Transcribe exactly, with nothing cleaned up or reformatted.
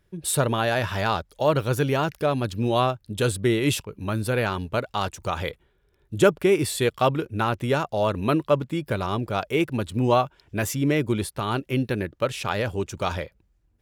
سرمایۂ حیات اور غزلیات کا مجموعہ جذبِ عشق منظرِ عام پر آ چکا ہے، جبکہ اس سے قبل نعتیہ اور منقبتی کلام کا ایک مجموعہ نسیمِ گلستان انٹرنیٹ پر شائع ہو چکا ہے۔